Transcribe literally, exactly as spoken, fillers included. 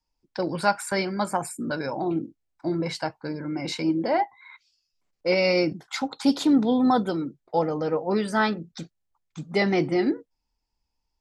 da uzak sayılmaz aslında, bir on on beş dakika yürüme şeyinde. Ee, çok tekin bulmadım oraları. O yüzden git- gidemedim.